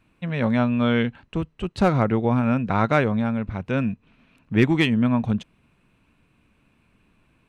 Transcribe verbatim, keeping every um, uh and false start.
님의 영향을 쫓, 쫓아가려고 하는 나가 영향을 받은 외국의 유명한 건축